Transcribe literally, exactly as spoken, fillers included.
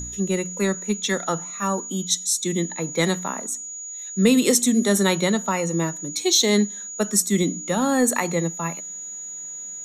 You can get a clear picture of how each student identifies. Maybe a student doesn't identify as a mathematician, but the student does identify